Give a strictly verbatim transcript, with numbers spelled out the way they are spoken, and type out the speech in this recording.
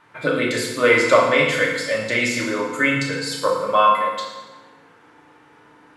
rapidly displays dot matrix and daisy wheel printers from the market.